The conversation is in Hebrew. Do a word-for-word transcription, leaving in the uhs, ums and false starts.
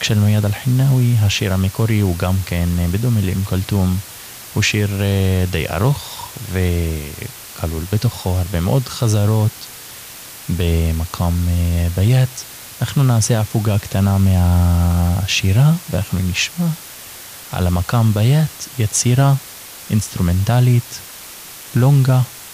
של מיד אל-חינאווי. השיר המקורי הוא גם כן בדומה לאום כולתום, הוא שיר די ארוך וכלול בתוכו הרבה מאוד חזרות במקום ביית. אנחנו נעשה הפוגה קטנה מהשירה ואנחנו נשמע על המקם ביית יצירה אינסטרומנטלית לונגה